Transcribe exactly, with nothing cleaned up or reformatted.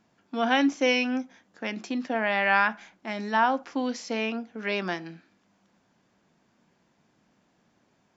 Mohan Singh, Quentin Pereira, and Lau Poo Seng Raymond.